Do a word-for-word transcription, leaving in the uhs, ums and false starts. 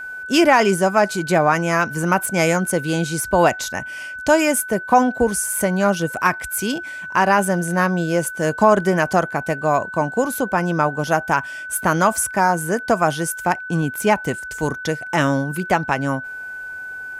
i realizować działania wzmacniające więzi społeczne. To jest konkurs Seniorzy w Akcji, a razem z nami jest koordynatorka tego konkursu, pani Małgorzata Stanowska z Towarzystwa Inicjatyw Twórczych E. Witam panią